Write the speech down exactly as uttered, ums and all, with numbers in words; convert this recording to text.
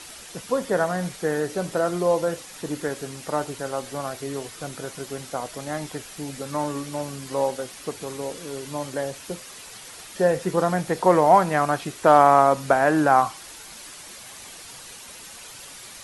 E poi chiaramente sempre all'ovest, ripeto, in pratica è la zona che io ho sempre frequentato, neanche il sud, non, non l'ovest, proprio lo- eh, non l'est. C'è sicuramente Colonia, una città bella.